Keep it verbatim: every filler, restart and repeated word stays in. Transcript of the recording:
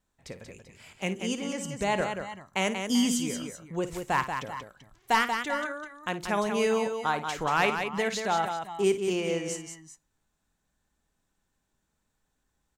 activity. And, and eating, eating is better, better and, and easier, easier with, with Factor. Factor. Factor, I'm telling, I'm telling you, you, I tried, tried their, their stuff. stuff. It, it is